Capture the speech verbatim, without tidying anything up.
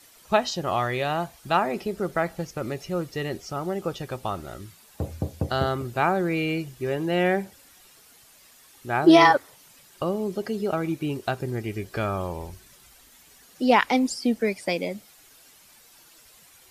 Question, Aria. Valerie came for breakfast, but Mateo didn't, so I'm gonna go check up on them. Um, Valerie, you in there? Valerie? Yep. Oh, look at you already being up and ready to go. Yeah, I'm super excited.